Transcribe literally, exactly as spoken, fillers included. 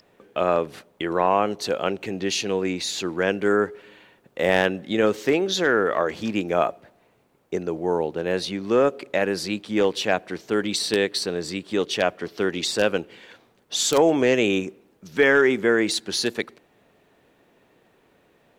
of Iran to unconditionally surrender. And, you know, things are, are heating up in the world. And as you look at Ezekiel chapter thirty-six and Ezekiel chapter thirty-seven, so many very, very specific